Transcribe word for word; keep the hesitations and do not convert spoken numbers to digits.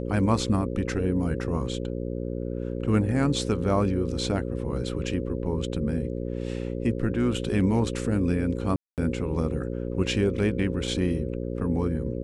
I must not betray my trust. To enhance the value of the sacrifice which he proposed to make, he produced a most friendly and confidential letter which he had lately received from William.